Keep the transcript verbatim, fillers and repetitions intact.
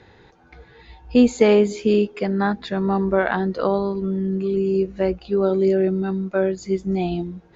He says he cannot remember and only vaguely remembers his name.